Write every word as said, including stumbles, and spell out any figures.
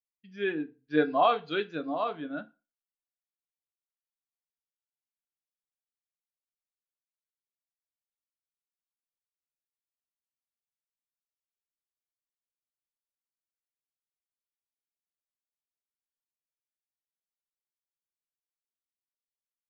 dezenove, dezoito, dezenove, né?